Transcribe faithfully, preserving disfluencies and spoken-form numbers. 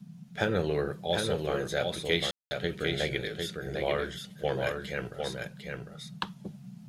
Panalure also Panalure finds applications of paper negatives in large format cameras.